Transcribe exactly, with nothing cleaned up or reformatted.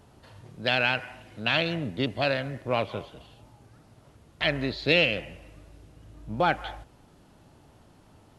there are nine different processes and the same, but